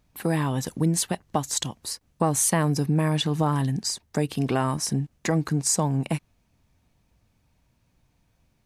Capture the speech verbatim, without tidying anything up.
for hours at windswept bus stops, while sounds of marital violence, breaking glass and drunken song echoed.